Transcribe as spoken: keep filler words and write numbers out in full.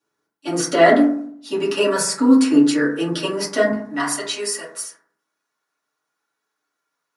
Instead, he became a schoolteacher in Kingston, Massachusetts.